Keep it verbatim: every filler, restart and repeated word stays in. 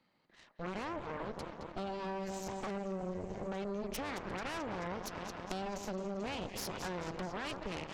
What I want is um, my new job. What I want is a raise, uh, the right back.